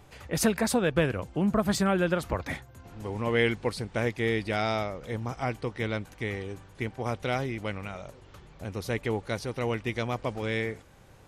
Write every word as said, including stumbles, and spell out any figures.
Es el caso de Pedro, un profesional del transporte. Uno ve el porcentaje que ya es más alto que, la, que tiempos atrás y bueno, nada. Entonces hay que buscarse otra vueltica más para poder